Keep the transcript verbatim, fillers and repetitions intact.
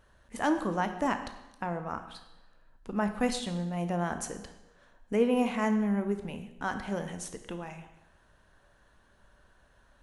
His uncle liked that, I remarked, but my question remained unanswered. Leaving a hand mirror with me, Aunt Helen had slipped away.